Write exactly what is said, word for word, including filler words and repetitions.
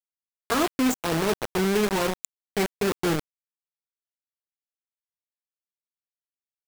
Artists are not the only ones thinking in